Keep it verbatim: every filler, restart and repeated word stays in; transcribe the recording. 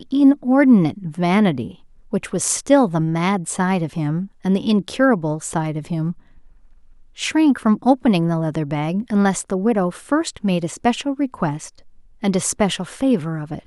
inordinate vanity, which was still the mad side of him and the incurable side of him, shrank from opening the leather bag unless the widow first made a special request and a special favor of it.